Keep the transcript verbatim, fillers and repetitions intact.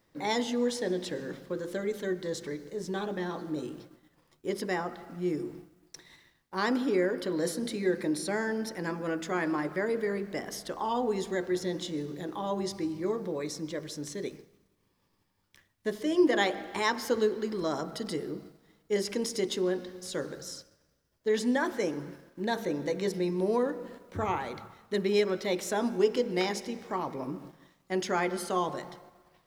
As your senator for the thirty-third District is not about me. It's about you. I'm here to listen to your concerns, and I'm going to try my very, very best to always represent you and always be your voice in Jefferson City. The thing that I absolutely love to do is constituent service. There's nothing, nothing that gives me more pride than being able to take some wicked, nasty problem and try to solve it.